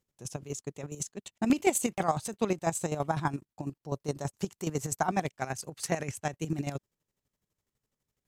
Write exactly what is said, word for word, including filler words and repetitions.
tässä viisikymmentä ja viisikymmentä. No miten sitten ero? Se tuli tässä jo vähän, kun puhuttiin tästä fiktiivisestä amerikkalaisupseerista, että ihminen